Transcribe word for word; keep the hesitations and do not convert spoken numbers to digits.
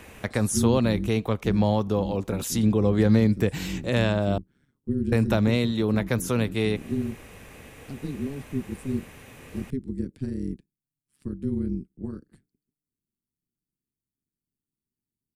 La canzone che in qualche modo, oltre al singolo ovviamente, eh, presenta meglio, una canzone che... I think most people think that people get paid for doing work.